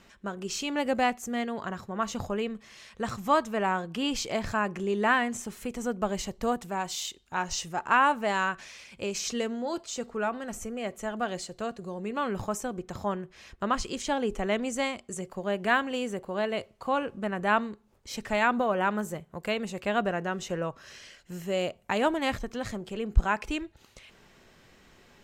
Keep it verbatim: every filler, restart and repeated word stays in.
מרגישים לגבי עצמנו, אנחנו ממש יכולים לחוות ולהרגיש איך הגלילה האינסופית הזאת ברשתות וההשוואה והשלמות שכולם מנסים לייצר ברשתות גורמים לנו לחוסר ביטחון. ממש אי אפשר להתעלם מזה, זה קורה גם לי, זה קורה לכל בן אדם שקיים בעולם הזה, אוקיי? משקר הבן אדם שלו. והיום אני הולכת לתת לכם כלים פרקטיים